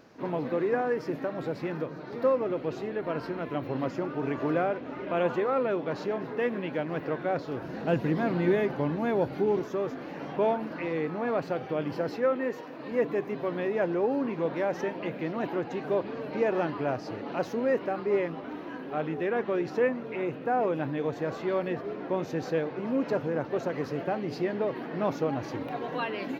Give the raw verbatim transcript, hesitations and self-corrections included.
Como autoridades estamos haciendo todo lo posible para hacer una transformación curricular, para llevar la educación técnica, en nuestro caso, al primer nivel, con nuevos cursos, con eh, nuevas actualizaciones, y este tipo de medidas lo único que hacen es que nuestros chicos pierdan clase. A su vez también, al integrar Codicen, he estado en las negociaciones con CESEU y muchas de las cosas que se están diciendo no son así. ¿Cómo cuáles?